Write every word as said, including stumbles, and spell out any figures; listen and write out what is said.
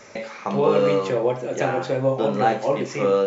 world rich or what whatsoever all all the same